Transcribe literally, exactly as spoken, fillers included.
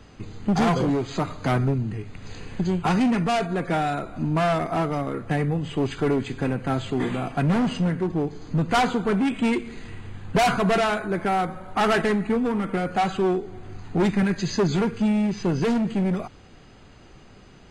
यो सख्त कानून دی هغه نه بعد لکه ما هغه ټایموم سوچ کړو چې کله تاسو دا اناونسمنت کو نو تاسو په دې کې دا خبره لکه هغه ټایم کې مو نکړه تاسو وی کنه چې زړه کې ذهن کې وینو